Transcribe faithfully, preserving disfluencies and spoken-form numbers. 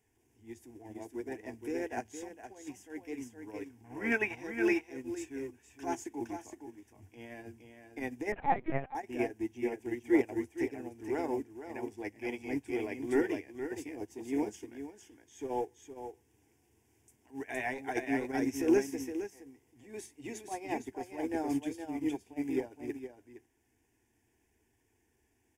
He used to warm up with it, and then at some point he started getting really, really, really into classical guitar. And and then I got the the G R thirty-three, and I was taking it on the road, and I was like getting into it, like learning it. You know, it's a new instrument. So so I I you know, Randy said, listen, say listen, use use my amp because right now I'm just you know playing the the